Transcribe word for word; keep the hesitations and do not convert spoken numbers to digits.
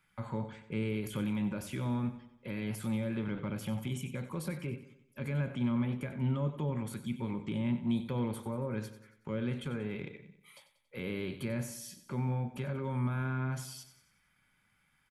trabajo, eh, su alimentación, eh, su nivel de preparación física, cosa que acá en Latinoamérica no todos los equipos lo tienen, ni todos los jugadores, por el hecho de eh, que es como que algo más